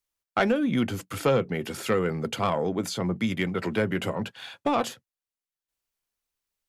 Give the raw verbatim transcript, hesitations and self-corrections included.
I know you'd have preferred me to throw in the towel with some obedient little debutante, but—